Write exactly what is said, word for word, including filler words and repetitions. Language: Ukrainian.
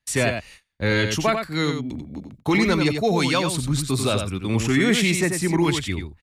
Чувак, колінам якого я особисто заздрю, тому що його шістдесят сім років.